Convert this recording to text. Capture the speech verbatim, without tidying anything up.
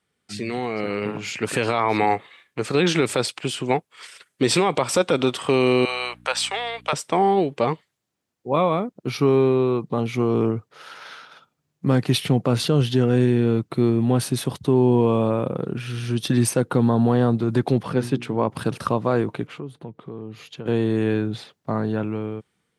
Sinon, euh, D'accord. je le fais rarement. Il faudrait que je le fasse plus souvent. Mais sinon, à part ça, t'as d'autres euh, passions, passe-temps ou pas? Ouais, ouais. Je, ben, je, ma question patient, je dirais euh, que moi, c'est surtout, euh, j'utilise ça comme un moyen de décompresser, tu vois, après le travail ou quelque chose. Donc, euh, je dirais, ben, il y a le,